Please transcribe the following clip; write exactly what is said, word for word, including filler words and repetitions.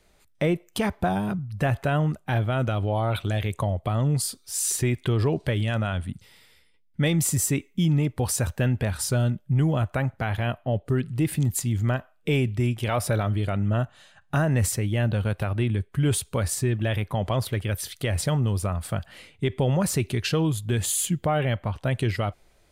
Être capable d'attendre avant d'avoir la récompense, c'est toujours payant dans la vie. Même si c'est inné pour certaines personnes, nous, en tant que parents, on peut définitivement aider grâce à l'environnement en essayant de retarder le plus possible la récompense ou la gratification de nos enfants. Et pour moi, c'est quelque chose de super important que je vais